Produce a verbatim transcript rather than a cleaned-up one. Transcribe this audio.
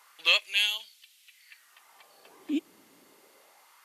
Up now.